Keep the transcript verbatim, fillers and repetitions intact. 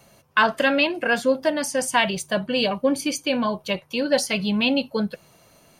Altrament, resulta necessari establir algun sistema objectiu de seguiment i control.